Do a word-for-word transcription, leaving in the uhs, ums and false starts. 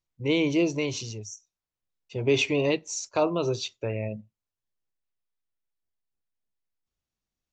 Ne yiyeceğiz, ne içeceğiz? Şimdi beş bin et kalmaz açıkta yani.